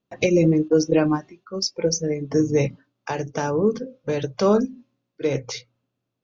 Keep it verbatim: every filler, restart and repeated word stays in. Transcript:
elementos dramáticos procedentes de Artaud, Bertolt Brecht.